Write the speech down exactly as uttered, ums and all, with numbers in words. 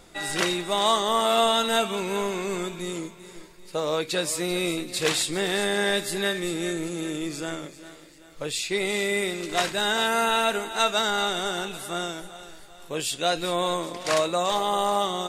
زیبا نبودی تا کسی چشمت نمیزد، کاشکین قدر اول فر خوش قد و بالا